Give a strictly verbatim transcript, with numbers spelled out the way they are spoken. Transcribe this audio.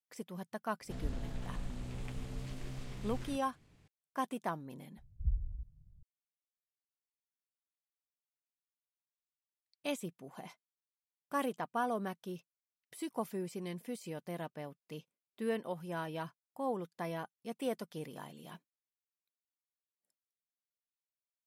kaksituhattakaksikymmentä. Lukija Kati Tamminen. Esipuhe. Karita Palomäki, psykofyysinen fysioterapeutti, työnohjaaja, kouluttaja ja tietokirjailija.